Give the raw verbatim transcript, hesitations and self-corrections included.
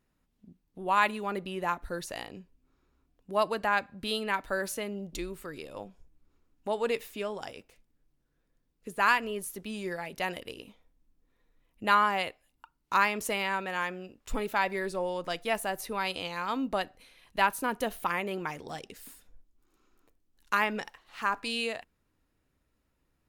Why do you want to be that person? What would that being that person do for you? What would it feel like? Because that needs to be your identity. Not, I am Sam and I'm twenty-five years old. Like, yes, that's who I am, but that's not defining my life. I'm happy